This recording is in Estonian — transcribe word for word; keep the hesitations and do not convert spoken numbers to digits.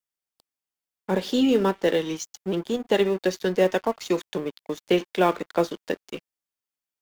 Arhiivimaterjalist ning intervjuudest on teada kaks juhtumit, kus telklaagrit kasutati.